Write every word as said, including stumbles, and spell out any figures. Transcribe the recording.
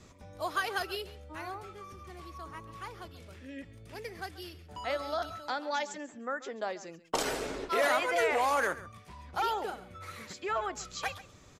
Oh, hi, Huggy. I don't think this is gonna be so happy. Hi, Huggy. But when did Huggy? Hey, look, so unlicensed merchandising. Here, oh, I'm gonna do water. Oh, yo, it's Chica.